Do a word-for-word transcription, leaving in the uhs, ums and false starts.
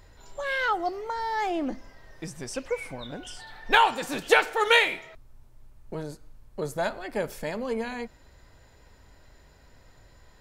Wow, a mime! Is this a performance? No, this is just for me! Was, was that like a Family Guy?